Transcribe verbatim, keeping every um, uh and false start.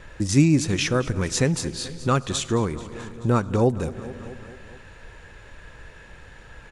Disease has sharpened my senses, not destroyed, not dulled them.